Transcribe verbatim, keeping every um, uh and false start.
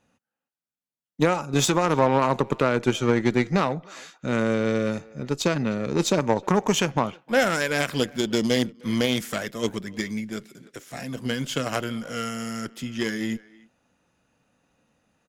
Ja, dus er waren wel een aantal partijen tussen waar ik denk, nou, uh, dat, zijn, uh, dat zijn wel knokkers, zeg maar. Nou ja, en eigenlijk de, de main, main feit ook, want ik denk niet dat weinig mensen hadden uh, T J